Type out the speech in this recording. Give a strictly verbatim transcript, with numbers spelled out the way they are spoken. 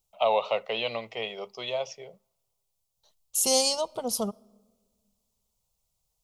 A Oaxaca yo nunca he ido. ¿Tú ya has ido? Sí he ido, pero solo